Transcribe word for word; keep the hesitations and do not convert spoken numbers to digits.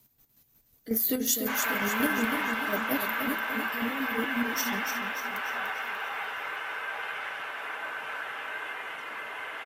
Elle se jette dans le nez de la berge en allant de mouche.